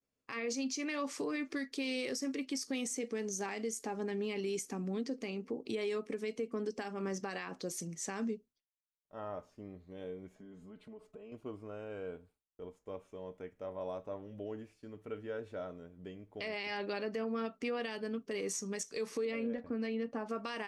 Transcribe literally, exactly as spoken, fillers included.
A Argentina eu fui porque eu sempre quis conhecer Buenos Aires, estava na minha lista há muito tempo, e aí eu aproveitei quando estava mais barato, assim, sabe? Ah, sim, né, nesses últimos tempos, né, pela situação até que tava lá, tava um bom destino pra viajar, né, bem em conta. É, agora deu uma piorada no preço, mas eu fui ainda É, quando ainda estava barato.